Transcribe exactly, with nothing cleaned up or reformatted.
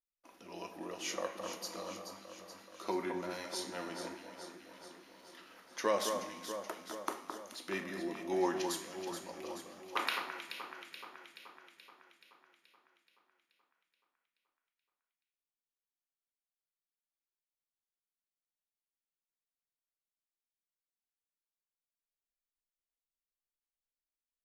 It'll look real sharp when it's done. Coated nice and everything. Trust me, this baby will look gorgeous when it's done.